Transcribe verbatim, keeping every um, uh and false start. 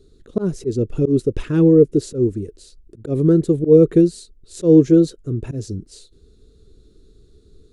Classes oppose the power of the Soviets, the government of workers, soldiers and peasants.